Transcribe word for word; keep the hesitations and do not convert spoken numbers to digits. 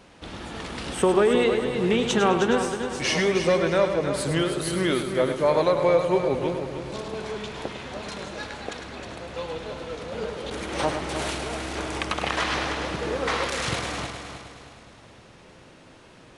Sobayı ne için aldınız? Üşüyoruz abi, ne yapalım, ısınıyoruz, ısınıyoruz. Yani havalar bayağı soğuk oldu.